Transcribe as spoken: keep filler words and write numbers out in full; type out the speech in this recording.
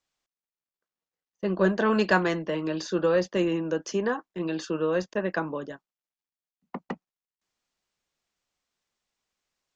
Se encuentra únicamente en el suroeste de Indochina en el suroeste de Camboya.